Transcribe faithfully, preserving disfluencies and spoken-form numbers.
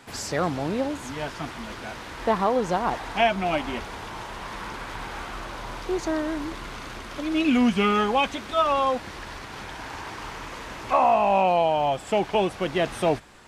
Ceremonials? Yeah, something like that. The hell is that? I have no idea. Loser. What do you mean loser? Watch it go. Oh, so close, but yet so